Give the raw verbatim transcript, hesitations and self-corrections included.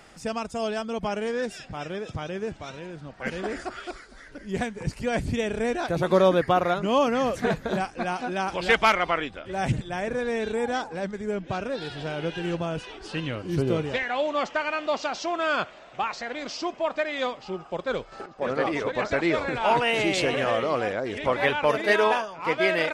Se ha marchado Leandro Paredes. Paredes, Paredes, Paredes, no, Paredes. Y es que iba a decir Herrera. ¿Te has acordado de Parra? No, no. La, la, la, José la, Parra, Parrita. La, la R de Herrera la he metido en Paredes. O sea, no he tenido más señor, historia. cero uno está ganando Osasuna. Va a servir su porterío. Su portero. Porterío, porterío. Ole. Sí, señor, ole. Ahí está. Porque el portero que tiene